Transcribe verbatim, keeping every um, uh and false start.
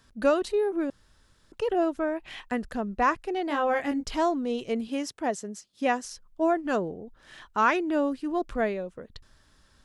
Go to your room, get over, and come back in an hour and tell me in his presence, yes or no. I know you will pray over it.